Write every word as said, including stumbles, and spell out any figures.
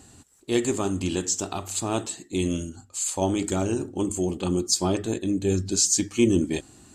Er gewann die letzte Abfahrt in Formigal und wurde damit Zweiter in der Disziplinenwertung.